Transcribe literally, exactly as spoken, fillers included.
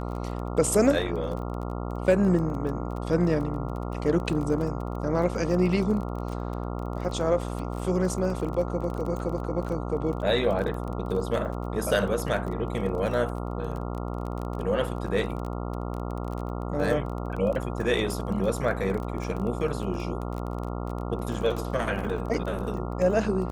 بس انا ايوه فن من من فن يعني من كايروكي من زمان، يعني اعرف اغاني ليهم محدش يعرف. في في اغنيه اسمها في البكا بكا بكا بكا بكا كابور. ايوه عارف، كنت بسمعها لسه. انا بسمع كايروكي من وانا في من وانا في ابتدائي، فاهم؟ من وانا في ابتدائي بس كنت بسمع كايروكي وشرموفرز والجوكر، كنتش بسمع غير يا لهوي